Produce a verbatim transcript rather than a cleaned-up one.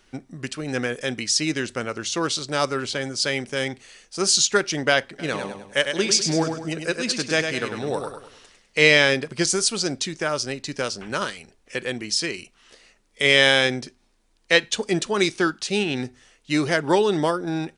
between them and N B C. There's been other sources now that are saying the same thing. So this is stretching back, you know, you know at, at least, least more, you know, at least a decade, decade or more. more. And because this was in two thousand eight, two thousand nine at N B C. And at in twenty thirteen, you had Roland Martin